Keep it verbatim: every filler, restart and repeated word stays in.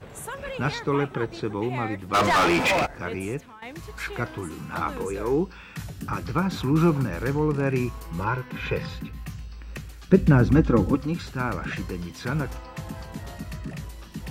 Na stole pred sebou mali dva balíčky kariet, škatuľu nábojov a dva služobné revolvery Mark šesť. pätnásť metrov od nich stála šibenica, na